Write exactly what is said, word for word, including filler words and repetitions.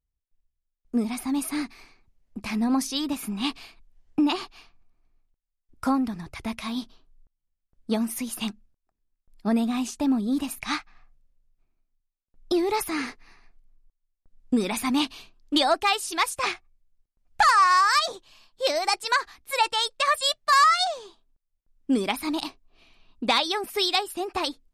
村雨さん、頼もしいですね。ね。今度の戦い、四水戦、お願いしてもいいですか？ユーラさん。村雨、了解しました。ぽーい！ユーダチも連れて行ってほしいっぽーい！村雨、だいよん水雷戦隊、